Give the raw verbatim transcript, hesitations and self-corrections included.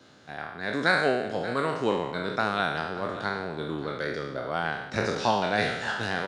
นะทุกท่านคงผมก็ไม่ต้องทวนผลการเลือกตั้งแล้วนะเพราะว่าทุกท่านคงจะดูกันไปจนแบบว่าแทบจะท่องกันได้นะฮะ